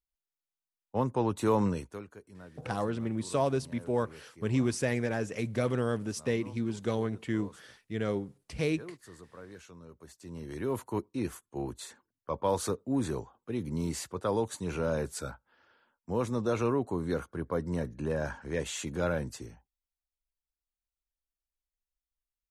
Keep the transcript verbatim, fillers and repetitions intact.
powers. I mean, we saw this before when he was saying that as a governor of the state, he was going to, you know, take... Попался узел, пригнись, потолок снижается. Можно даже руку вверх приподнять для вязчей гарантии.